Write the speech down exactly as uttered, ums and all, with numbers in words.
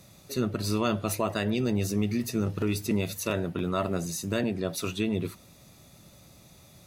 Призываем посла Танина незамедлительно провести неофициальное пленарное заседание для обсуждения реформ.